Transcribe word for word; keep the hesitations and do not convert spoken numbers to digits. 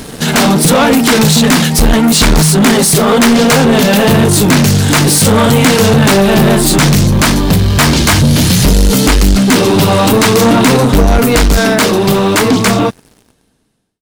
طوری که بشه تنگ میشه واسه من ثانیه تو ثانیه تو